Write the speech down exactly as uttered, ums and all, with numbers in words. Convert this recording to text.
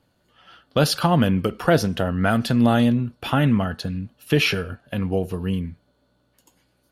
Less common but present are mountain lion, pine marten, fisher, and wolverine.